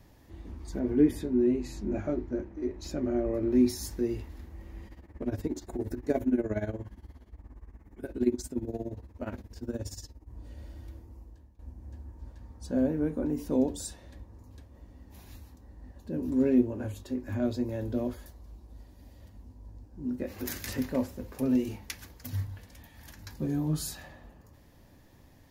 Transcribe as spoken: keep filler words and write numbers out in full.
So I've loosened these in the hope that it somehow releases the, what I think is called the governor rail, that links them all back to this. So anyway, got any thoughts? Don't really want to have to take the housing end off and get the take off the pulley wheels.